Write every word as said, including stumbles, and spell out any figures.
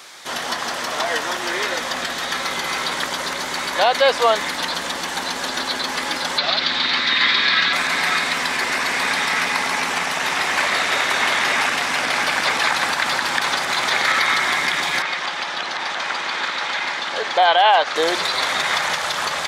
Tires under here. Not this one. It's badass, dude.